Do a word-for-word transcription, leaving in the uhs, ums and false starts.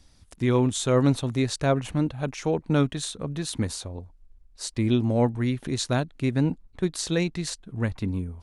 The old servants of the establishment had short notice of dismissal. Still more brief is that given to its latest retinue.